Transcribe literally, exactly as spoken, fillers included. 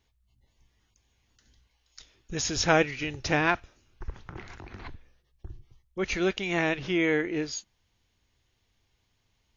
This is hydrogen tap. What you're looking at here is